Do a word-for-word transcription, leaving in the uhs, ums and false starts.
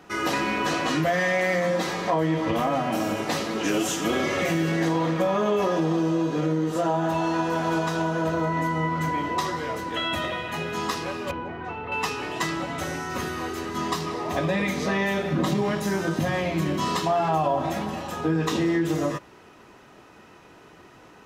Man, are you blind? Just look in your mother's eyes. And then he said, we went through the pain and smiled through the tears of the